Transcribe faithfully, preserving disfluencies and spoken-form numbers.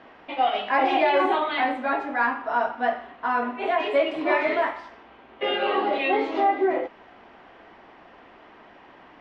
Actually, I was, I was about to wrap up, but um, yeah, thank you very much.